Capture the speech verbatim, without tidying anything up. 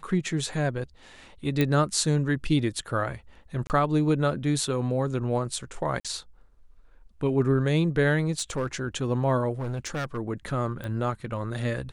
creature's habit, it did not soon repeat its cry, and probably would not do so more than once or twice, but would remain bearing its torture till the morrow, when the trapper would come and knock it on the head.